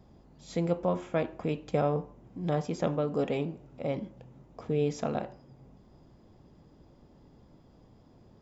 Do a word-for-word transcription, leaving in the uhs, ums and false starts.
Singapore Fried Kway Tiao Nasi Sambal Goreng and Kueh Salat